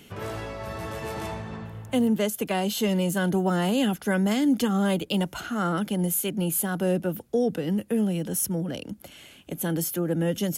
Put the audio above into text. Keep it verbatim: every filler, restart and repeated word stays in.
An investigation is underway after a man died in a park in the Sydney suburb of Auburn earlier this morning. It's understood emergency